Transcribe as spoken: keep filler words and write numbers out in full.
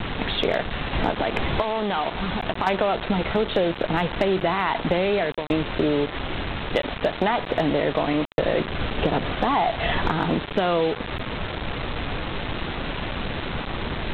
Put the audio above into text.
next year. And I was like, oh no, if I go up to my coaches and I say that, they are going to get stiff-necked and they're going to get upset. Um, so